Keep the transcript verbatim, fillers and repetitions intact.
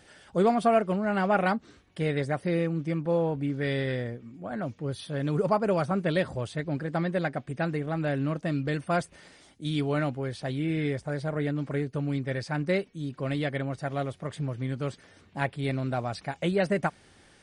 Hoy vamos a hablar con una navarra que desde hace un tiempo vive, bueno, pues en Europa, pero bastante lejos, ¿eh? Concretamente en la capital de Irlanda del Norte, en Belfast. Y bueno, pues allí está desarrollando un proyecto muy interesante y con ella queremos charlar los próximos minutos aquí en Onda Vasca. Ella es de Ta-